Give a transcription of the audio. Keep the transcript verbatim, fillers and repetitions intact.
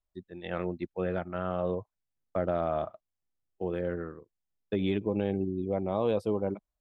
si tenés algún tipo de ganado para poder seguir con el ganado y asegurar la